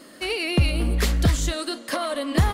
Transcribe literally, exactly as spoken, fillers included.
Don't sugarcoat it now.